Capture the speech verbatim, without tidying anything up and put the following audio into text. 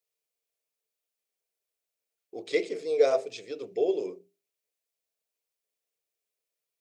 O que que vinha em garrafa de vidro? Bolo?